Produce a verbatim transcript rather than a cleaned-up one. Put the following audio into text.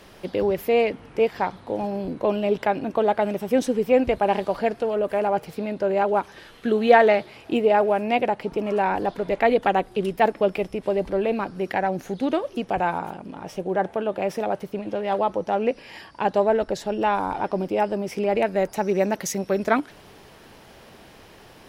P V C deja con, con, el, con la canalización suficiente para recoger todo lo que es el abastecimiento de aguas pluviales y de aguas negras que tiene la, la propia calle para evitar cualquier tipo de problema de cara a un futuro y para asegurar pues, lo que es el abastecimiento de agua potable a todas lo que son las acometidas domiciliarias de estas viviendas que se encuentran